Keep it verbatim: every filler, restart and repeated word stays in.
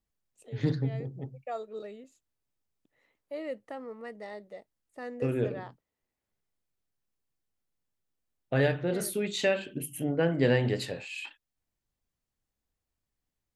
Seninki yanlış algılayış. Evet tamam hadi hadi. Sende sıra. Soruyorum. Ayakları Evet. su içer, üstünden gelen geçer.